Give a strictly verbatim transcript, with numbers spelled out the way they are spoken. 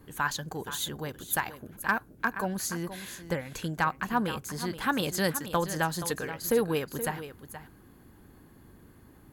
发生过的事，我也不在乎啊啊！公司的人听到啊，他们也只是，他们也真的只都知道是这个人，所以我也不在乎。